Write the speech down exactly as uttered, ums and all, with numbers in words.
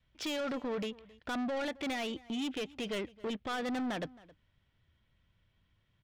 യോടുകൂടി കമ്പോളത്തിനായി ഈ വ്യക്തികൾ ഉൽപാദനം നടത്തും.